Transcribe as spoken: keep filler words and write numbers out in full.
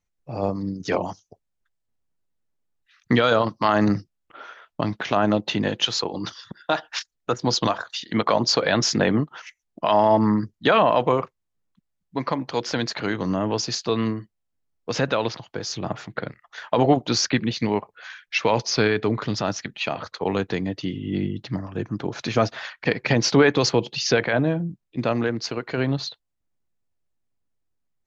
Ähm, ja, ja, ja, mein, mein kleiner Teenager-Sohn. Das muss man auch nicht immer ganz so ernst nehmen. Ähm, ja, aber man kommt trotzdem ins Grübeln, ne? Was ist dann, was hätte alles noch besser laufen können? Aber gut, es gibt nicht nur schwarze, dunkle Seiten, es gibt ja auch tolle Dinge, die, die man erleben durfte. Ich weiß, ke- kennst du etwas, wo du dich sehr gerne in deinem Leben zurückerinnerst?